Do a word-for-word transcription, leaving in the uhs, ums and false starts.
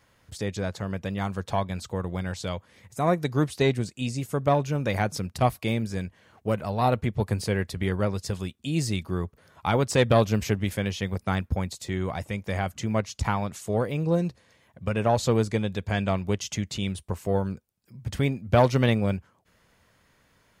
stage of that tournament. Then Jan Vertonghen scored a winner. So it's not like the group stage was easy for Belgium. They had some tough games in what a lot of people consider to be a relatively easy group. I would say Belgium should be finishing with nine points too. I think they have too much talent for England, but it also is going to depend on which two teams perform between Belgium and England.